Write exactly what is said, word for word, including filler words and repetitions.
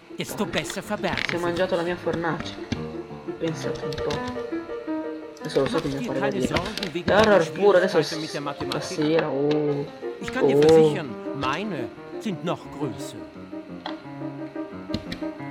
Che sto pezzo fa bene. Si è mangiato la mia fornace. Pensate un po'. Adesso lo so che mi pare da dire. Terror pure, adesso è la sera. Oh. Ich kann dir versichern, meine sind noch größer.